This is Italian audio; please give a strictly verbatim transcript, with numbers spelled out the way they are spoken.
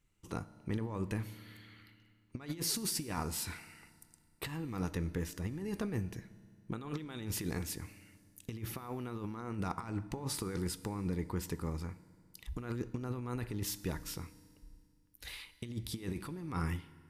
Mille volte. Ma Gesù si alza, calma la tempesta immediatamente, ma non rimane in silenzio e gli fa una domanda al posto di rispondere queste cose, una, una domanda che gli spiazza e gli chiede come mai